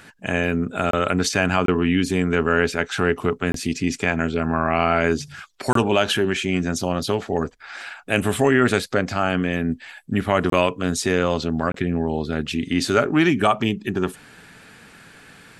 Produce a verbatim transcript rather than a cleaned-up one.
and uh, understand how they were using their various X-ray equipment, C T scanners, M R Is, portable X-ray machines, and so on and so forth. And for four years, I spent time in new product development, sales, and marketing roles at G E. So that really got me into the